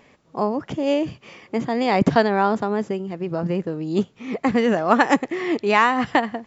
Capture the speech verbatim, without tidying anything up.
oh okay then suddenly I turn around someone saying happy birthday to me I'm just like what ya